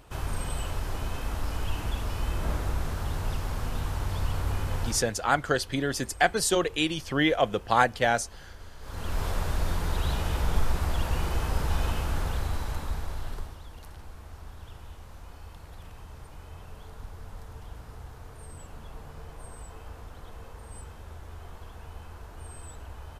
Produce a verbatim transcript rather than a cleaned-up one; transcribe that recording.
Cents. I'm Chris Peters. It's episode eighty-three of the podcast.